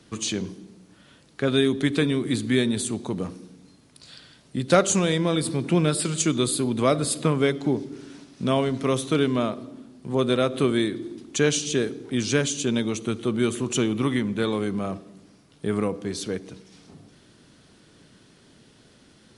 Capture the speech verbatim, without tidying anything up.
kada je u pitanju izbijanje sukoba. I tačno je, imali smo tu nesreću da se u dvadesetom veku na ovim prostorima vode ratovi češće i žešće nego što je to bio slučaj u drugim delovima Evrope i sveta.